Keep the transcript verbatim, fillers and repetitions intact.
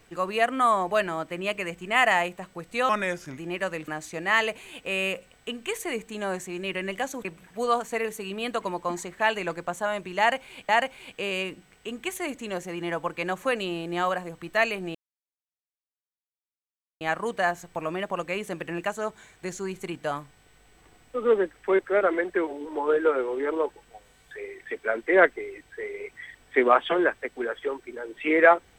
El gobierno, bueno, tenía que destinar a estas cuestiones el dinero del Nacional. Eh, ¿En qué se destinó ese dinero? En el caso que pudo hacer el seguimiento como concejal de lo que pasaba en Pilar, eh, ¿en qué se destinó ese dinero? Porque no fue ni, ni a obras de hospitales, ni, ni a rutas, por lo menos por lo que dicen, pero en el caso de su distrito. Yo creo que fue claramente un modelo de gobierno como se, se plantea, que se, se basó en la especulación financiera